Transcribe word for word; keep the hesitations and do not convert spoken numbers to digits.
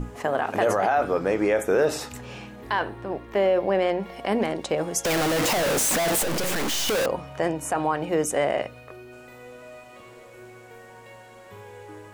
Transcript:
fill it out. I That's never right. have, but maybe after this. Um, the, the women and men too who stand on their toes, that's a different shoe than someone who's a